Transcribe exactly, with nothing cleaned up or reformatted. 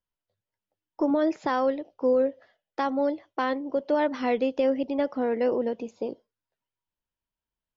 কোমল চাউল, গুড়, তামোল, পাণ গোটোৱাৰ ভাৰ দি তেওঁ সিদিনা ঘৰলৈ উলটিছিল।